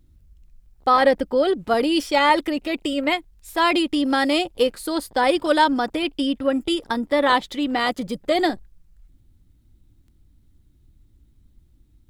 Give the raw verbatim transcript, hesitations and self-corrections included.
भारत कोल बड़ी शैल क्रिकट टीम ऐ। साढ़ी टीमा ने इक सौ सताई कोला मते टी ट्वेंटी अंतर्राश्ट्री मैच जित्ते न।